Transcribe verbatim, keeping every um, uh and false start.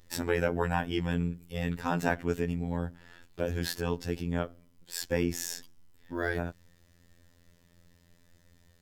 somebody that we're not even in contact with anymore, but who's still taking up space. Right. Uh,